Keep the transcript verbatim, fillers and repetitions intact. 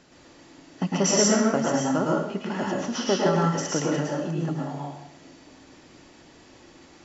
A customer, for example, people have to sit down and explain in the mall.